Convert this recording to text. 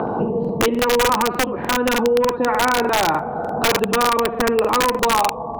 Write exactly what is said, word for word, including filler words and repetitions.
إن الله سبحانه وتعالى قد بارك الأرض